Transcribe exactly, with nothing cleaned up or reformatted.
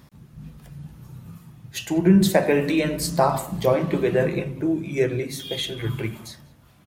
Students, faculty and staff join together in two yearly special retreats.